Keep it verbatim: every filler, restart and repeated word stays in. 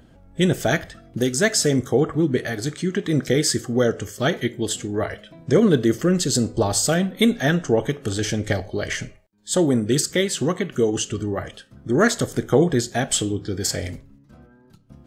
In effect, the exact same code will be executed in case if where to fly equals to right. The only difference is in plus sign in end rocket position calculation. So in this case rocket goes to the right. The rest of the code is absolutely the same.